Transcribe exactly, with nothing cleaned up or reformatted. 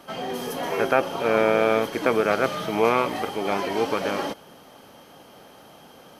Tetap eh, kita berharap semua berpegang teguh pada